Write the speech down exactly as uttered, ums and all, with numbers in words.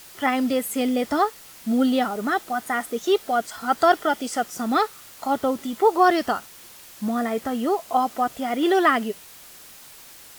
Prime day सेलले त मूल्यहरूमा पचासदेखि पचहत्तर प्रतिशतसम्म कटौती पो गर्यो त। मलाई त यो अपत्यारिलो लाग्यो।